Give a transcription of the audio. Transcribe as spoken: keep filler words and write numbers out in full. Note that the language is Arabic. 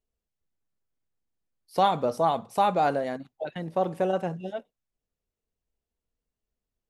صعبة صعب صعبة على يعني الحين فرق ثلاث أهداف.